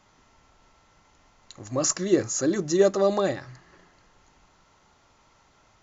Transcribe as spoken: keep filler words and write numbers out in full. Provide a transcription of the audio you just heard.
в москве салют девятого мая